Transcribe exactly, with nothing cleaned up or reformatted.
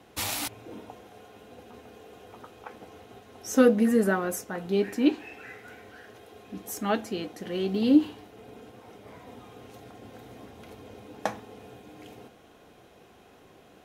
So this is our spaghetti. It's not yet ready.